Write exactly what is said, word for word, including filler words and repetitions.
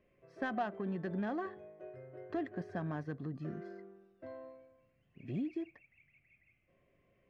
Собаку не догнала, только сама заблудилась. Видит,